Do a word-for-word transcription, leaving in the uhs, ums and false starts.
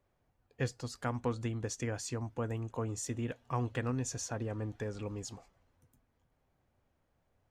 Estos campos de investigación pueden coincidir aunque no necesariamente es lo mismo.